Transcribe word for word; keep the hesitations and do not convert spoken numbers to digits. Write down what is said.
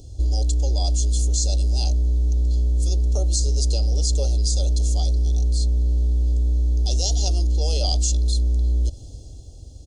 multiple options for setting that. For the purposes of this demo, let's go ahead and set it to five minutes. I then have employee options.